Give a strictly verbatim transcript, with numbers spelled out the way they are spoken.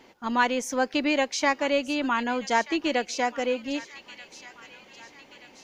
हमारी स्व की भी रक्षा करेगी, मानव जाति की रक्षा करेगी।